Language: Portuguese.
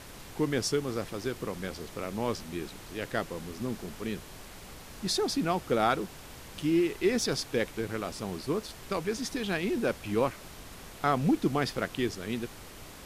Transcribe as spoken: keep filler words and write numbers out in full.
começamos a fazer promessas para nós mesmos e acabamos não cumprindo, isso é um sinal claro que esse aspecto em relação aos outros talvez esteja ainda pior. Há muito mais fraqueza ainda,